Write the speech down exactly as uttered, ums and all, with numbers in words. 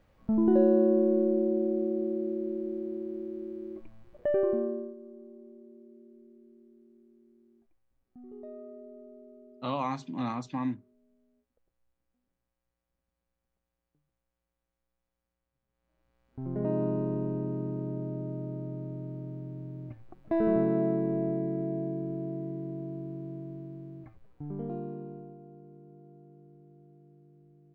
اه اسمع اسمع عنه.